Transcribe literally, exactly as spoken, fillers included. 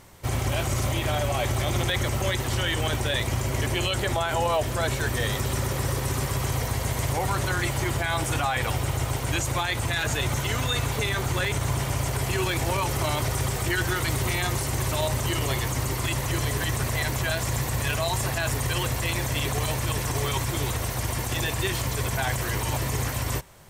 That's the speed I like. Now I'm going to make a point to show you one thing. If you look at my oil pressure gauge, over thirty-two pounds at idle. This bike has a fueling cam plate, fueling oil pump, gear-driven cams. It's all fueling. It's a complete fueling reefer cam chest, and it also has a billet K and B oil filter oil cooler, in addition to the factory oil cooler.